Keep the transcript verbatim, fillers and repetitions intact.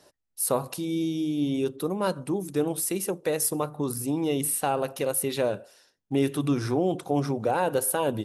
Só que eu tô numa dúvida, eu não sei se eu peço uma cozinha e sala que ela seja meio tudo junto, conjugada, sabe?